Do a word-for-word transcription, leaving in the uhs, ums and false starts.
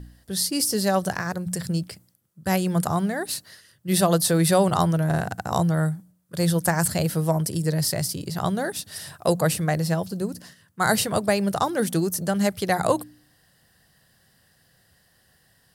precies dezelfde ademtechniek bij iemand anders. Nu zal het sowieso een andere, ander resultaat geven, want iedere sessie is anders. Ook als je hem bij dezelfde doet. Maar als je hem ook bij iemand anders doet, dan heb je daar ook